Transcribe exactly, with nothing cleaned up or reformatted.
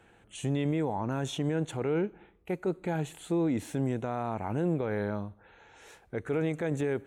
주님이 원하시면 저를 깨끗게 하실 수 있습니다 라는 거예요. 그러니까 이제